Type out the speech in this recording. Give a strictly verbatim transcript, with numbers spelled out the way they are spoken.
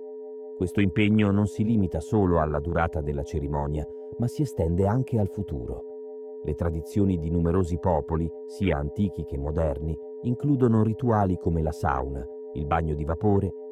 Questo impegno non si limita solo alla durata della cerimonia, ma si estende anche al futuro. Le tradizioni di numerosi popoli, sia antichi che moderni, includono rituali come la sauna, il bagno di vapore